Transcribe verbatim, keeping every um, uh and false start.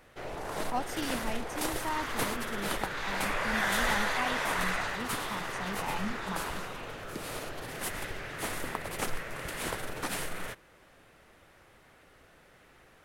嗰次喺尖沙咀匯場外見到有雞蛋仔拍手餅賣。